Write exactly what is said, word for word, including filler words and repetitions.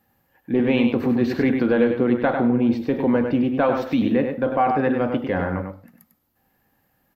L'evento fu descritto dalle autorità comuniste come attività ostile da parte del Vaticano.